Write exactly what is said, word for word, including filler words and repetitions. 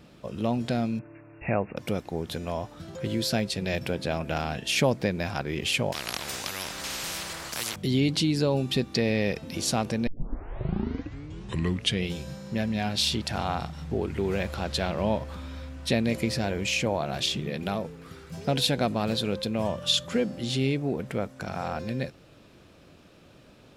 long term health အတွက်ကိုကျွန်တော်ဂရုစိုက်ခြင်းတဲ့အတွက်ကြောင့်ဒါ short တဲ့ဟာတွေ short အရေးကြီးဆုံးဖြစ်တဲ့ဒီစာသင်တဲ့အလုပ်ချိန်များများရှိထားဖို့လိုတဲ့အခါကျတော့ကျန်တဲ့ကိစ္စတွေကို short ရတာရှိတယ်နောက်နောက်တစ်ချက်ကဘာလဲဆိုတော့ကျွန်တော် script ရေးဖို့အတွက်ကနည်းနည်း